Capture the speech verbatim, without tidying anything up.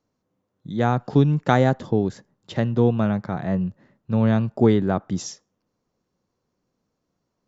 Ya Kun Kaya Toast Chendol Melaka and Nonya Kueh Lapis